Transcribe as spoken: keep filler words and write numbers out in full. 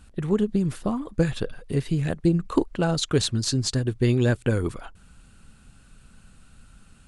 It would have been far better if he had been cooked last Christmas instead of being left over.